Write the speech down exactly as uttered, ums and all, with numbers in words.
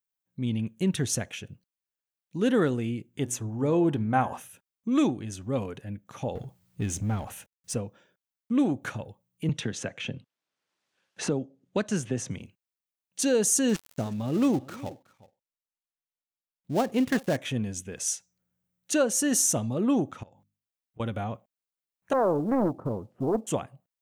meaning intersection. Literally, it's road mouth. 路 is road and 口 is mouth. So 路口 intersection. So what does this mean? 这是什么路口? What intersection is this? 这是什么路口? What about 到路口左转